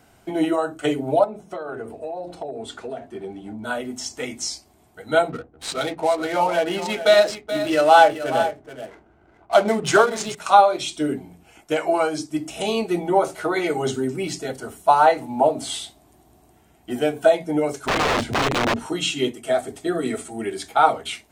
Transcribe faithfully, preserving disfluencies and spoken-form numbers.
New York pay one-third of all tolls collected in the United States. Remember, if Sonny Corleone had Easy Pass, he'd be alive today. A New Jersey college student that was detained in North Korea was released after five months. He then thanked the North Koreans for making him appreciate the cafeteria food at his college.